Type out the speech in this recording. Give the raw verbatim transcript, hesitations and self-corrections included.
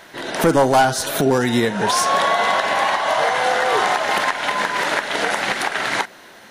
for the last four years.